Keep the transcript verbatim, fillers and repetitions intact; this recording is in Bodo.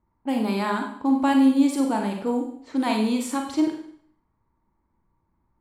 फरायनाया कम्पानिनि जौगानायखौ सुनायनि साबसिन